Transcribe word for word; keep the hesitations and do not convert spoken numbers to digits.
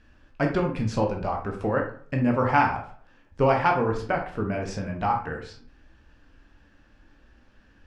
I don't consult a doctor for it, and never have, though I have a respect for medicine and doctors.